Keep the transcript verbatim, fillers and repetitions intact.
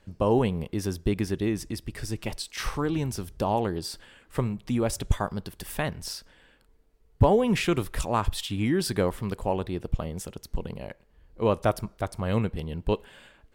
Boeing is as big as it is is because it gets trillions of dollars from the U S Department of Defense. Boeing should have collapsed years ago from the quality of the planes that it's putting out. Well, that's that's my own opinion, but